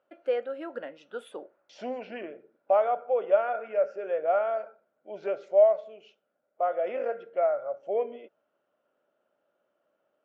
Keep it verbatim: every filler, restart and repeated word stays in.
P T do Rio Grande do Sul. Surge para apoiar e acelerar os esforços para erradicar a fome